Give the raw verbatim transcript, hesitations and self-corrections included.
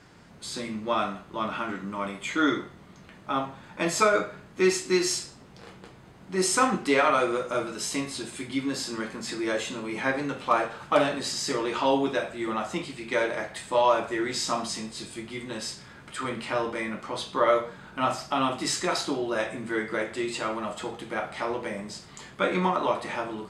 scene one, line one hundred ninety true. Um, and so there's, there's, there's some doubt over, over the sense of forgiveness and reconciliation that we have in the play. I don't necessarily hold with that view, and I think if you go to Act five, there is some sense of forgiveness between Caliban and Prospero, and I've, and I've discussed all that in very great detail when I've talked about Calibans. But you might like to have a look